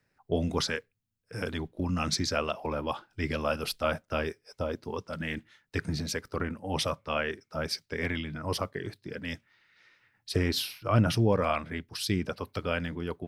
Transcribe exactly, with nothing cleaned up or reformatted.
onko se niin kuin kunnan sisällä oleva liikelaitos tai, tai, tai tuota, niin, teknisen sektorin osa tai, tai sitten erillinen osakeyhtiö, niin se ei aina suoraan riipu siitä. Totta kai niin kuin joku